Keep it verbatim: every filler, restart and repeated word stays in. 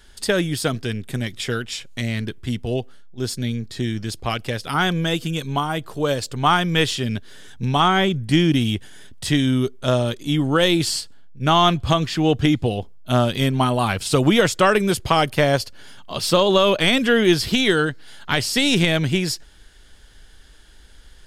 tell you something, Connect Church and people listening to this podcast. I am making it my quest, my mission, my duty to uh, erase non-punctual people uh, in my life. So we are starting this podcast uh, solo. Andrew is here. I see him. He's